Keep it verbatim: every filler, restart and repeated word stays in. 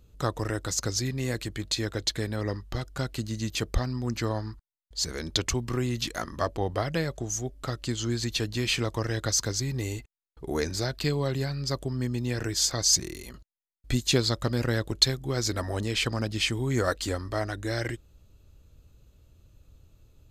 Korea Kaskazini akipitia katika eneo la mpaka kijiji cha Panmunjom, seven two two Bridge, ambapo baada ya kuvuka kizuizi cha jeshi la Korea Kaskazini, wenzake walianza kummiminia risasi. Picha za kamera ya kutegwa zinamuonyesha mwanajeshi huyo akiambana gari